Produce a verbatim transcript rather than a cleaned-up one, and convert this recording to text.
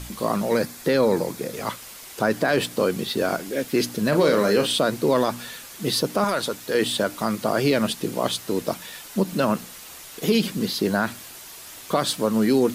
kukaan ole teologeja tai täystoimisia kristittyjä. Ne voi olla jossain tuolla missä tahansa töissä ja kantaa hienosti vastuuta, mutta ne on ihmisinä kasvanut juuri